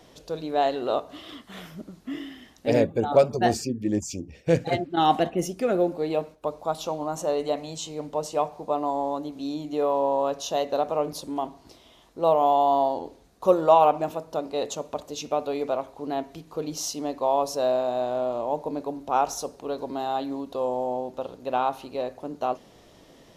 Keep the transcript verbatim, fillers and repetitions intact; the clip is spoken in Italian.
certo livello. Eh, Eh, per no, quanto beh. possibile sì. Eh no, perché siccome comunque io poi qua ho una serie di amici che un po' si occupano di video, eccetera, però insomma loro, con loro abbiamo fatto anche, ci ho partecipato io per alcune piccolissime cose, o come comparsa oppure come aiuto per grafiche e quant'altro.